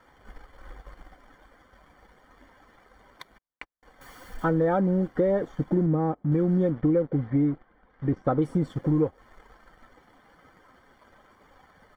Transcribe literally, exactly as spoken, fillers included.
ane anu ke sukulu ma meumien dolen ku vie be sabesi sukulu lo